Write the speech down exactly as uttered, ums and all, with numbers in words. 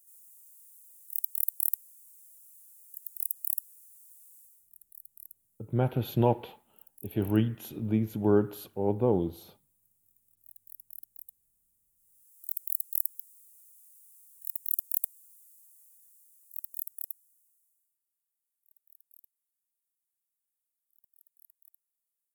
It matters not if he reads these words or those.